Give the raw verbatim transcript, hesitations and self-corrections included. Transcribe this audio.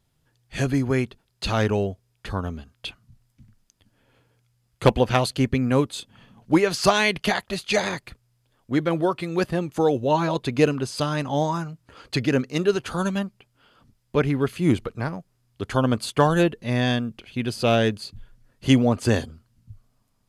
Heavyweight Title Tournament. Couple of housekeeping notes. We have signed Cactus Jack. We've been working with him for a while to get him to sign on, to get him into the tournament, but he refused. But now the tournament started and he decides he wants in.